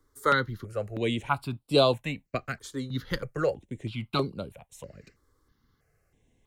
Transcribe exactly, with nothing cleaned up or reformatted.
therapy, for example, where you've had to delve deep, but actually you've hit a block because you don't know that side.